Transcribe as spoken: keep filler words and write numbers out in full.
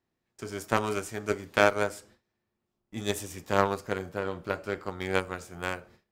Entonces estamos haciendo guitarras y necesitábamos calentar un plato de comida para cenar.